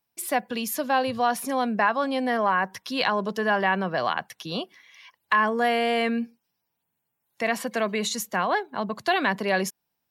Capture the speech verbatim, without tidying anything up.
sa plísovali vlastne len bavlnené látky, alebo teda ľanové látky, ale teraz sa to robí ešte stále? Alebo ktoré materiály